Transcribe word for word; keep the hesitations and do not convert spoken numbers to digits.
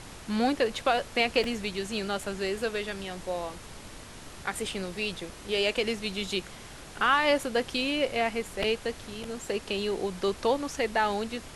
Muita, tipo, tem aqueles videozinhos, nossa, às vezes eu vejo a minha avó assistindo o vídeo, e aí aqueles vídeos de, ah, essa daqui é a receita que não sei quem, o, o doutor não sei da onde